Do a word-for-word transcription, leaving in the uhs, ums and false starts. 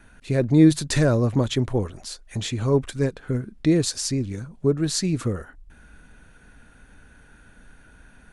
She had news to tell of much importance, and she hoped that her dear Cecilia would receive her.